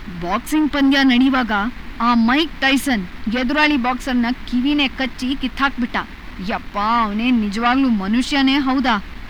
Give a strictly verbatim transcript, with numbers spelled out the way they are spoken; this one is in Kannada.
ಬಾಕ್ಸಿಂಗ್ ಪಂದ್ಯ ನಡೆಯುವಾಗ ಆ ಮೈಕ್ ಟೈಸನ್ ಎದುರಾಳಿ ಬಾಕ್ಸರ್ನ ಕಿವಿನೇ ಕಚ್ಚಿ ಕಿತ್ತಾಕ್ಬಿಟ್ಟ. ಯಪ್ಪಾ, ಅವನೇ ನಿಜವಾಗ್ಲೂ ಮನುಷ್ಯನೇ ಹೌದಾ?